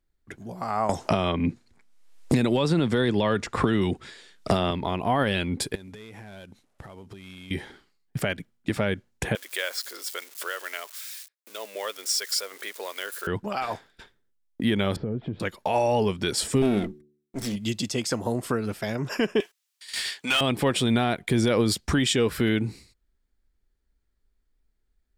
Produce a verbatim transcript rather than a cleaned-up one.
Wow. Um, and it wasn't a very large crew um, on our end, and they had probably, if I had to, if I had to guess, because it's been forever now, no more than six, seven people on their crew. Wow. You know, so it's just like all of this food. Did you take some home for the fam? No, unfortunately not, because that was pre-show food.